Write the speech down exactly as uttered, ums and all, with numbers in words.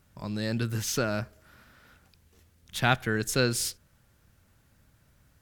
on the end of this uh, chapter. It says,